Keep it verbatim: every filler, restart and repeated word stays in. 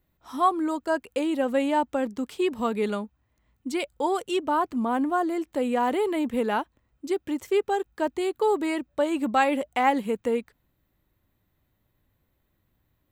हम लोकक एहि रवैया पर दुखी भऽ गेलहुँ जे ओ ई बात मानबा लेल तैयारे नहि भेलाह जे पृथ्वी पर कतेको बेर पैघ बाढ़ि आयल हेतैक।